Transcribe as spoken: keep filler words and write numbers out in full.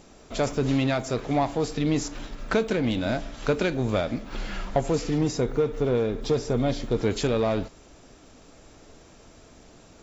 Această dimineață, cum a fost trimis către mine, către guvern, au fost trimise către C S M și către celelalte